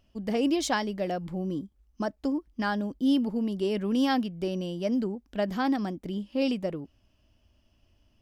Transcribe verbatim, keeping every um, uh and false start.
ಧೈರ್ಯಶಾಲಿಗಳ ಭೂಮಿ ಮತ್ತು ನಾನು ಈ ಭೂಮಿಗೆ ಋಣಿಯಾಗಿದ್ದೇನೆ ಎಂದು ಪ್ರಧಾನಮಂತ್ರಿ ಹೇಳಿದರು.